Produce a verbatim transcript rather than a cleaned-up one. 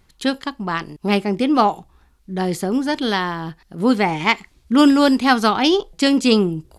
Chúc các bạn ngày càng tiến bộ, đời sống rất là vui vẻ, luôn luôn theo dõi chương trình